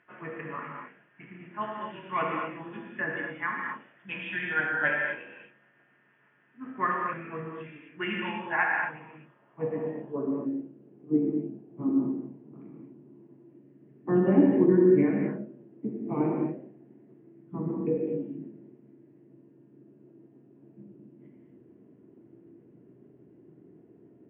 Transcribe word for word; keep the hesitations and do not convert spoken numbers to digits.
with the knife. It can be helpful to draw these loops as you count to make sure you're in the right place. And of course, when you go to label that point with its coordinates, three, um, our last ordered pair is five, comma fifteen.